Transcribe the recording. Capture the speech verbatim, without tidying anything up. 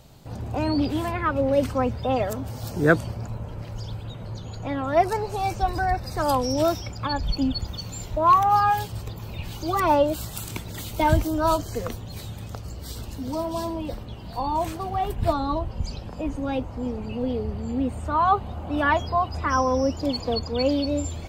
And we even have a lake right there. Yep. And I live in Harrisonburg, so look at the far way that we can go through. Well, when we all the way go, is like we, we, we saw the Eiffel Tower, which is the greatest